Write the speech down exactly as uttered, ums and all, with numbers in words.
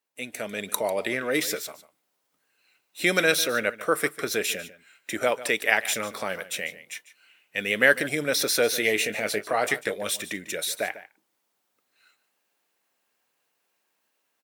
income inequality, and racism. Humanists are in a perfect position to help take action on climate change, and the American Humanist Association has a project that wants to do just that.